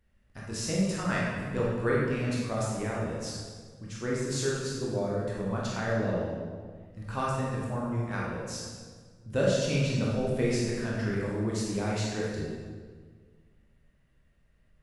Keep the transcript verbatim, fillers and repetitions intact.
At the same time, it built great dams across the outlets, which raised the surface of the water to a much higher level and caused them to form new outlets, thus changing the whole face of the country over which the ice drifted.